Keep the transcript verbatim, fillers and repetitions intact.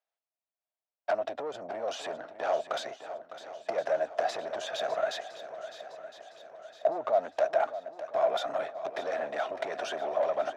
Hän otti toisen briossin ja haukkasi, tietäen, että selitys seuraisi. Kuulkaa nyt tätä, Paula sanoi, otti lehden ja luki etusivulla olevan